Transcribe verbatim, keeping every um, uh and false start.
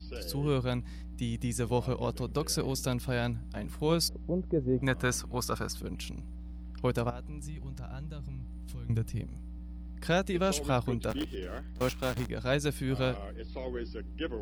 Zuhörern, die diese Woche orthodoxe Ostern feiern, ein frohes und gesegnetes Osterfest wünschen. Heute erwarten Sie unter anderem folgende Themen: kreativer Sprachunterricht, deutschsprachige Reiseführer,